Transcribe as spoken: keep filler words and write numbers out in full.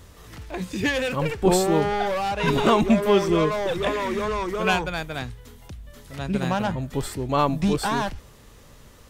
Anjir. Mampus lu. Mampus lu. Tenang, tenang, tenang. Tenang, tenang. Mampus lu, mampus lu.